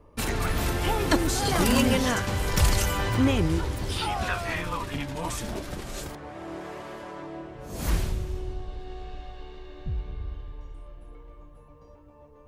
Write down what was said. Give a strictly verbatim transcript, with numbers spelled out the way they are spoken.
Healing enough. Nim. Keep the payload in motion.